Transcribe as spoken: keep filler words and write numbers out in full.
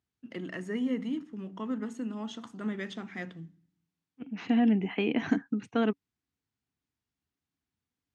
الأذية دي في مقابل بس إن هو الشخص ده ما يبعدش عن حياتهم. فعلًا دي حقيقة باستغرب